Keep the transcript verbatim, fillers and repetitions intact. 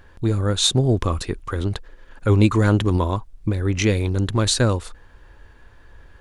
We are a small party at present, only Grandmamma, Mary Jane, and myself.